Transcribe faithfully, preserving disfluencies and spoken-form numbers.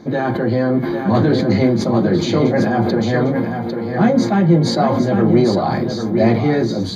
after him, mothers named some of their children after him. Einstein himself never realized that his